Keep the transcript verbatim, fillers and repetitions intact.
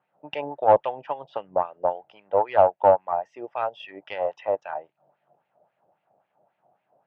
經過東涌順環路，見到有個賣燒番薯嘅車仔